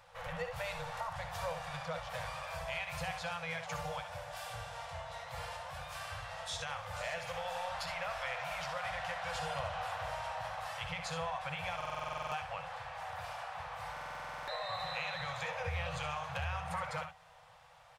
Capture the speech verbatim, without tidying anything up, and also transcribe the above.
and then made the perfect throw for the touchdown. And he tacks on the extra point. Stout has the ball all teed up, and he's ready to kick this one off. He kicks it off, and he got that one. And it goes into the end zone, down for a touchdown.